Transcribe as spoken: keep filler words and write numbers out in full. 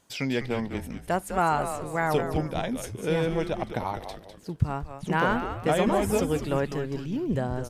Das ist schon die Erklärung gewesen. Das war's. Wow. So, Punkt eins, äh, heute abgehakt. Super. Super. Na, der Sommer ist zurück, Leute. Wir lieben das.